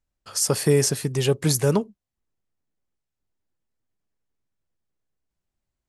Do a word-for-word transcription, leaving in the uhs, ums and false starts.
Ça fait, ça fait déjà plus d'un an.